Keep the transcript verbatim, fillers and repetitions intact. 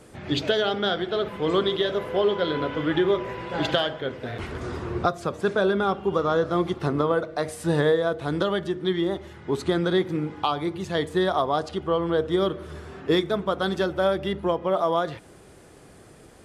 Instagram में अभी तक फॉलो नहीं किया तो फॉलो कर लेना। तो वीडियो को स्टार्ट करते हैं। अब सबसे पहले मैं आपको बता देता हूँ कि थंडरबर्ड एक्स है या थंडरबर्ड जितनी भी हैं उसके अंदर एक आगे की साइड से आवाज़ की प्रॉब्लम रहती है और एकदम पता नहीं चलता कि प्रॉपर आवाज़